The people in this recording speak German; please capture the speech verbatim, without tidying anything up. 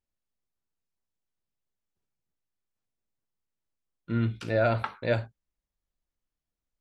Hm, ja, ja.